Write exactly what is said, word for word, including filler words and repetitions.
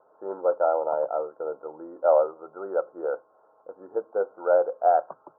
seemed like I, when I, I was going to delete, oh, it was a delete up here. If you hit this red X,